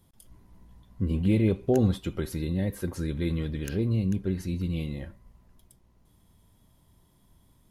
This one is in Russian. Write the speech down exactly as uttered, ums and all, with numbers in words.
Нигерия полностью присоединяется к заявлению Движения неприсоединения.